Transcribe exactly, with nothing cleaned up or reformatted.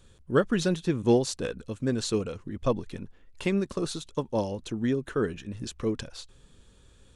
Representative Volstead of Minnesota, Republican, came the closest of all to real courage in his protest.